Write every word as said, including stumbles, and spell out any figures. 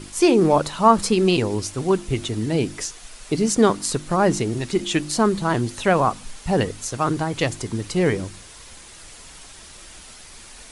Seeing what hearty meals the wood pigeon makes, it is not surprising that it should sometimes throw up pellets of undigested material.